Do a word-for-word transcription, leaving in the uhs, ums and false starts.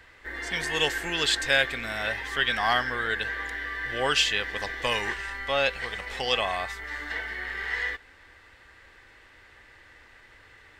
Seems a little foolish tech in a friggin' armored warship with a boat, but we're gonna pull it off.